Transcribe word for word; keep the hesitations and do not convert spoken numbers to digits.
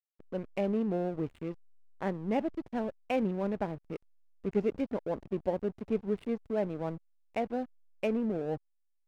them any more wishes, and never to tell anyone about it, because it did not want to be bothered to give wishes to anyone, ever any more.